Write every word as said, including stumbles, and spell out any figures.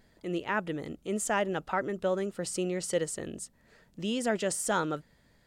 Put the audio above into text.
in the abdomen inside an apartment building for senior citizens. These are just some of